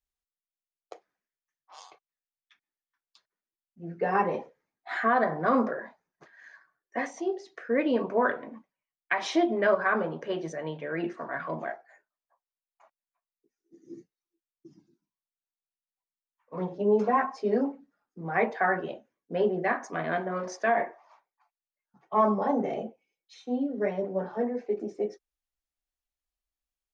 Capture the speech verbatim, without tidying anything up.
You got it. How to number. That seems pretty important. I should know how many pages I need to read for my homework. Linking me back to my target. Maybe that's my unknown start. On Monday, she read one hundred fifty-six